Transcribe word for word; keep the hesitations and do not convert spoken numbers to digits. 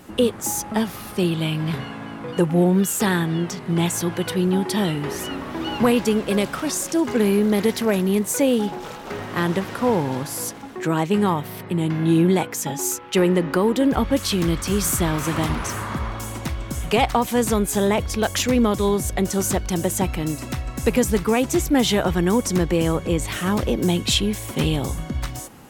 It's a feeling. The warm sand nestled between your toes, wading in a crystal blue Mediterranean sea, and of course, driving off in a new Lexus during the Golden Opportunity sales event. Get offers on select luxury models until September second, because the greatest measure of an automobile is how it makes you feel.